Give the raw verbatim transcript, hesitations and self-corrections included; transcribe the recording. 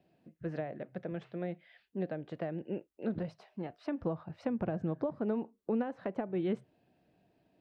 в Израиле, потому что мы, ну, там, читаем, ну, то есть, нет, всем плохо, всем по-разному плохо, но у нас хотя бы есть